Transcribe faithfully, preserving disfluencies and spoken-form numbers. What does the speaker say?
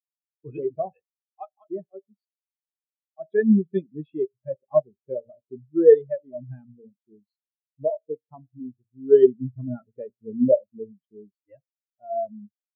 Well, where you got it. I, I, yeah. I, just, I genuinely think this year compared to others, feels like it's been really heavy on hand launches. A lot of big companies have really been coming out of the gate with a lot of launches. Yeah. Um,